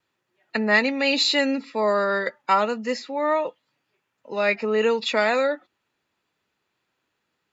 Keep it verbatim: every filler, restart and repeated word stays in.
an animation for Out of This World, like a little trailer.